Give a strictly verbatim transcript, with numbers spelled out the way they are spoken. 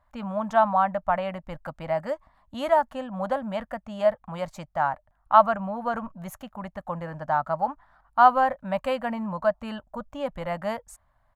இரண்டாயிரத்தி மூன்றாம் ஆண்டு படையெடுப்பிற்குப் பிறகு ஈராக்கில் முதல் மேற்கத்தியர் முயற்சித்தார். அவர் மூவரும் விஸ்கி குடித்துக் கொண்டிருந்ததாகவும், அவர் மெக்கைகனின் முகத்தில் குத்திய பிறகு